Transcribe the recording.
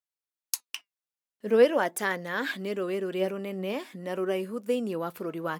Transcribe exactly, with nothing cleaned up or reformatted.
Rũũĩ rwa Tana nĩ rũũĩ rũrĩa rũnene na rũraihu thĩinĩ wa bũrũri wa